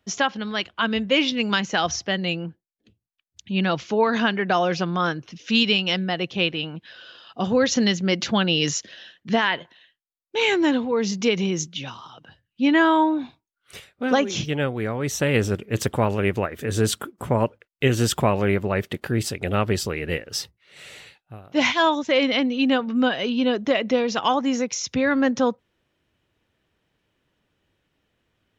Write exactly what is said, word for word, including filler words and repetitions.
stuff. And I'm like, I'm envisioning myself spending, you know, four hundred dollars a month feeding and medicating a horse in his mid twenties that, man, that horse did his job, you know? Well, like, we, you know, we always say, is it, it's a quality of life. Is this qual, is this quality of life decreasing? And obviously it is. Uh, the health and, and, you know, you know, th- there's all these experimental